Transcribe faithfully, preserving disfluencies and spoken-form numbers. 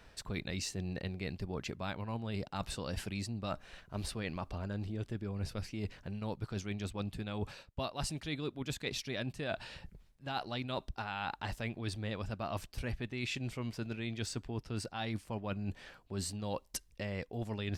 It's quite nice and, and getting to watch it back. We're normally absolutely freezing, but I'm sweating my pan in here, to be honest with you, and not because Rangers won two nil. But listen, Craig, look, we'll just get straight into it. That lineup, uh, I think, was met with a bit of trepidation from the Rangers supporters. I, for one, was not uh, overly